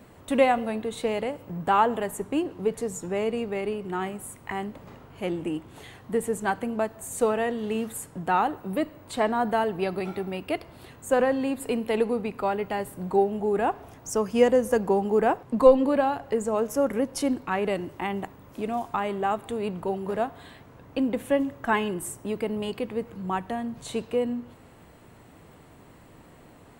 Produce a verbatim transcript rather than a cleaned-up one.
Today I am going to share a dal recipe which is very very nice and healthy. This is nothing but sorrel leaves dal with chana dal. We are going to make it. Sorrel leaves in Telugu we call it as gongura. So here is the gongura. Gongura is also rich in iron, and you know I love to eat gongura in different kinds. You can make it with mutton, chicken,